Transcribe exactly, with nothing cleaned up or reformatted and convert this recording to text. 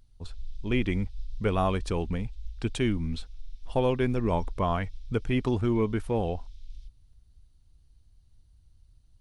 leading, Billali told me, to tombs, hollowed in the rock by the people who were before.